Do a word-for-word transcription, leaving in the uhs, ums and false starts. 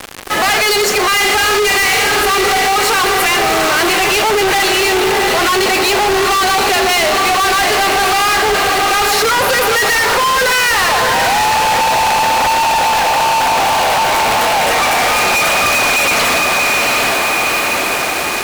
Wij willen uns gemeinsam hier eine echt besondere Botschaft senden an die Regierung in Berlin und an die Regierungen überall auf der Welt. Wir wollen heute dafür sorgen, dass Schluss ist mit der Kohle!